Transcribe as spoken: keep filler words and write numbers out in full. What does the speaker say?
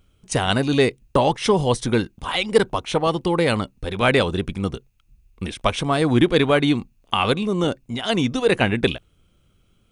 ചാനലിലെ talk show ഹോസ്റ്റുകൾ ഭയങ്കര പക്ഷപാതത്തോടെയാണ് പരിപാടി അവതരിപ്പിക്കുന്നത്. നിഷ്പക്ഷമായ ഒരു പരിപാടിയും അവരിൽ നിന്ന് ഞാൻ ഇതുവരെ കണ്ടിട്ടില്ല.